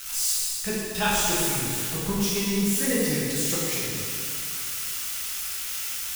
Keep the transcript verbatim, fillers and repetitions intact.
Catastrophe, approaching an infinity of destruction.